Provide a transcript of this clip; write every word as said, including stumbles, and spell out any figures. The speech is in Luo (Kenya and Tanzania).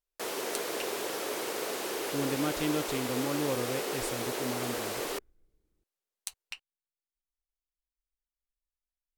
fuonde matindo tindo moluorore e sanduku mar ombulu.